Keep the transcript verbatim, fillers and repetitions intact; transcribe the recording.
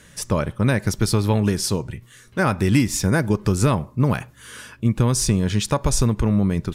histórico, né? Que as pessoas vão ler sobre. Não é uma delícia, né? Gotosão? Não é. Então, assim, a gente tá passando por um momento